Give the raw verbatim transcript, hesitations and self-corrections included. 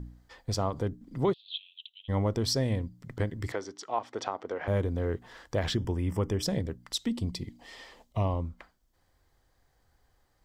It's how their voice changed on what they're saying, because it's off the top of their head and they're they actually believe what they're saying. They're speaking to you. Um,